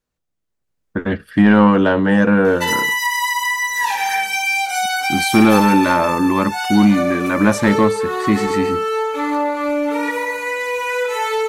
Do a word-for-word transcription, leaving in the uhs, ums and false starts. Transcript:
Prefiero lamer el suelo del lugar pool, en la plaza de cosas. Sí, sí, sí, sí.